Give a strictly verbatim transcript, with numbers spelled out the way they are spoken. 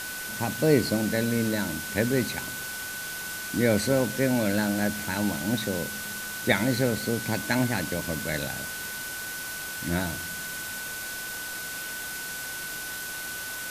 他背诵的力量特别强。有时候跟我两个谈文学，讲一首诗，他当下就会背来了啊。